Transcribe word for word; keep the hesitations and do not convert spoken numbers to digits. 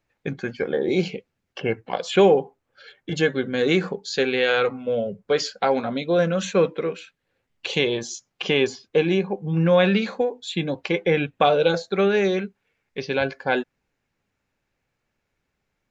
Entonces yo le dije, ¿qué pasó? Y llegó y me dijo, se le armó pues a un amigo de nosotros que es, que es el hijo, no el hijo, sino que el padrastro de él es el alcalde.